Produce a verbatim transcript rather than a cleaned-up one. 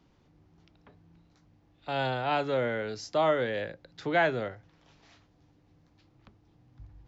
Another story together.